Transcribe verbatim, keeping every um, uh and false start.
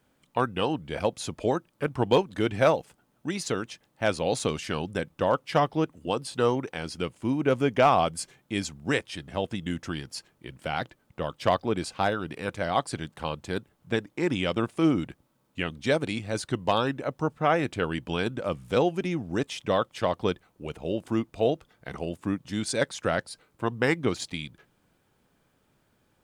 are known to help support and promote good health. Research has also shown that dark chocolate, once known as the food of the gods, is rich in healthy nutrients. In fact, dark chocolate is higher in antioxidant content than any other food. Youngevity has combined a proprietary blend of velvety rich dark chocolate with whole fruit pulp and whole fruit juice extracts from mangosteen